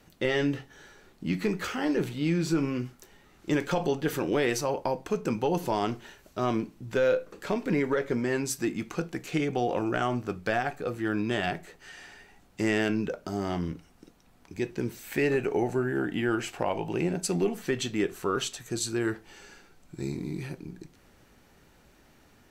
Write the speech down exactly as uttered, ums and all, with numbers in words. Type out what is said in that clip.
And you can kind of use them in a couple of different ways. I'll, I'll put them both on. Um, the company recommends that you put the cable around the back of your neck and um, get them fitted over your ears probably. And it's a little fidgety at first because they're they